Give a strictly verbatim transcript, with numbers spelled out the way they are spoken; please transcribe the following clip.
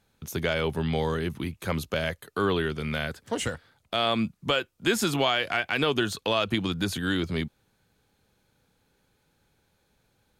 It's the guy over more if he comes back earlier than that. For sure. Um, but this is why I, I know there's a lot of people that disagree with me.